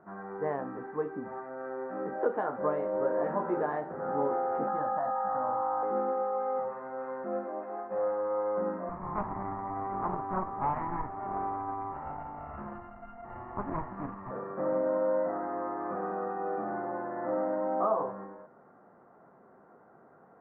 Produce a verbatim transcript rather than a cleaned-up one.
Damn, it's way too, it's still kind of bright, but I hope you guys will continue to test, so. I'm so tired. What did I do? Oh.